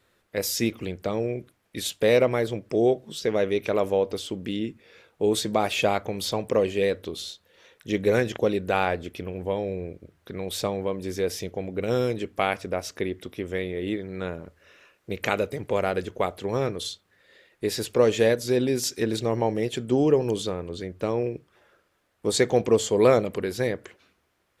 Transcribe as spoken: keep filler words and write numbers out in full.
É ciclo, então espera mais um pouco, você vai ver que ela volta a subir, ou se baixar, como são projetos de grande qualidade, que não vão, que não são, vamos dizer assim, como grande parte das cripto que vem aí na, em cada temporada de quatro anos, esses projetos, eles, eles normalmente duram nos anos. Então, você comprou Solana, por exemplo?